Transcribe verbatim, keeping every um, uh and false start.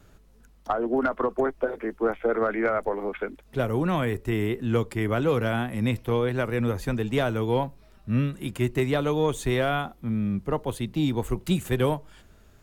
alguna propuesta que pueda ser validada por los docentes. Claro, uno este, lo que valora en esto es la reanudación del diálogo, mmm, y que este diálogo sea mmm, propositivo, fructífero,